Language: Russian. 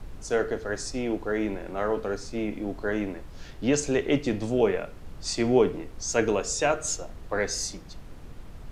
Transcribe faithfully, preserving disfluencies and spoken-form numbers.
Церковь России и Украины, народ России и Украины. Если эти двое сегодня согласятся просить,